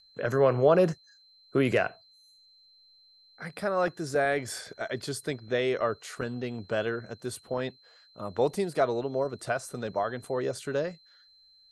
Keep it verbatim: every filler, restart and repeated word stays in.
everyone wanted. Who you got? I kind of like the Zags. I just think they are trending better at this point. Uh, both teams got a little more of a test than they bargained for yesterday.